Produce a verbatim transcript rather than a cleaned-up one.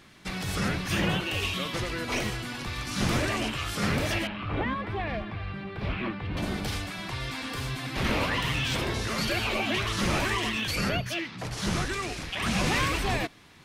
Counter!